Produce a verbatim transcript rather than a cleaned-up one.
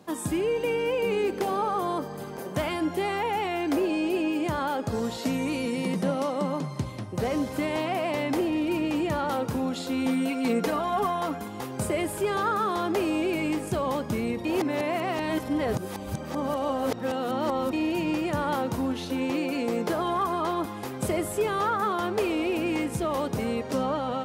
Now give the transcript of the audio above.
Basiliko dente mia kushido dente mia kushido se siami soti bimetne ora mia kushido se siami soti